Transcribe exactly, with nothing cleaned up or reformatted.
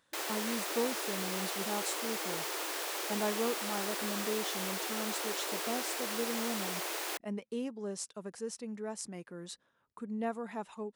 I used both your names without scruple, and I wrote my recommendation in terms which the best of living women and the ablest of existing dressmakers could never have hoped